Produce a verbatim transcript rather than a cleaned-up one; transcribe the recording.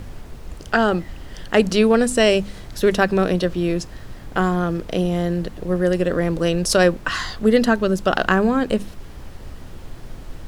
Um, I do want to say, because we were talking about interviews, um, and we're really good at rambling. So I, we didn't talk about this, but I want if